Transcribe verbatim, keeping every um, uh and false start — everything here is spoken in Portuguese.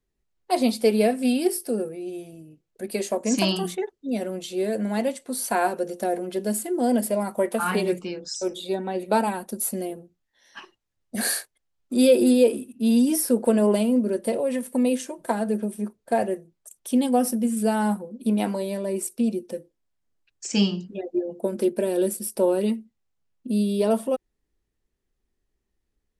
A gente teria visto e porque o shopping não tava tão Sim. cheio, assim, era um dia, não era tipo sábado e tal, era um dia da semana, sei lá, Ai, quarta-feira, meu que é o Deus. dia mais barato de cinema. E, e, e isso, quando eu lembro, até hoje eu fico meio chocada, que eu fico, cara, que negócio bizarro. E minha mãe, ela é espírita. Sim. E aí eu contei pra ela essa história e ela falou